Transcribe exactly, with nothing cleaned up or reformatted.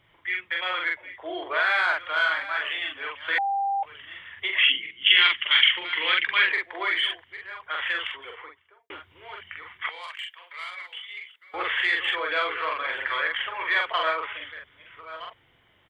Não tem nada a ver com curva. Ah, tá, imagina, eu sei. Enfim, tinha a parte folclórica, mas depois a censura foi tão muito forte, tão brava, que você, se olhar os jornais daquela época, você não vê a palavra sem